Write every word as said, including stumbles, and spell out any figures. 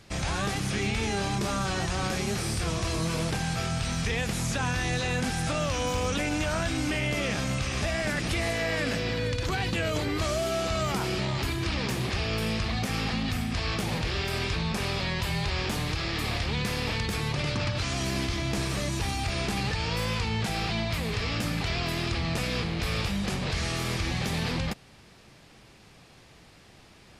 I feel my heart and soul. There's silence falling on me, and I can't cry no more.